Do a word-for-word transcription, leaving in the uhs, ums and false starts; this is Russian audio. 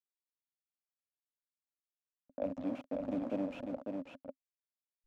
Андрюшка, Андрюшка, Андрюшка, Андрюшка.